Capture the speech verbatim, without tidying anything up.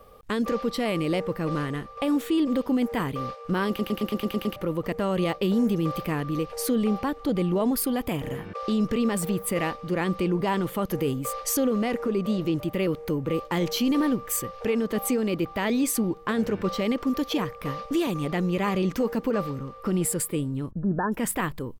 Antropocene, l'epoca umana è un film documentario, ma anche provocatoria e indimenticabile sull'impatto dell'uomo sulla Terra. In prima Svizzera, durante Lugano Photo Days, solo mercoledì ventitré ottobre al Cinema Lux. Prenotazione e dettagli su antropocene punto c h. Vieni ad ammirare il tuo capolavoro con il sostegno di Banca Stato.